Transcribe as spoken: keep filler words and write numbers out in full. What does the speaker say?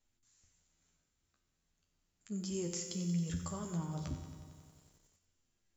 детский мир канал